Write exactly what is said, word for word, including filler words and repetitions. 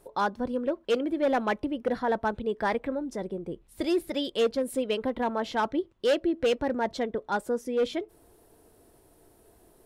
ఆధ్వర్యంలో ఎనిమిది వేల మట్టి విగ్రహాల పంపిణీ కార్యక్రమం జరిగింది. Shri Shri agency Venkatrama షాపి, AP paper merchant association,